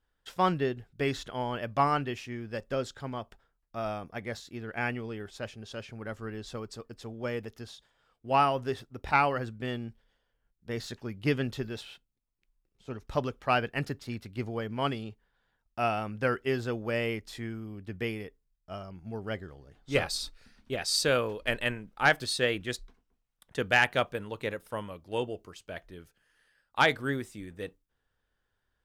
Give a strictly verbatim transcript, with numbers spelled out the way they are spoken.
funded based on a bond issue that does come up, um, I guess, either annually or session to session, whatever it is. So it's a, it's a way that this, while this the power has been basically given to this sort of public-private entity to give away money, um, there is a way to debate it um, more regularly. So. Yes, yes. So, and, and I have to say, just to back up and look at it from a global perspective, I agree with you that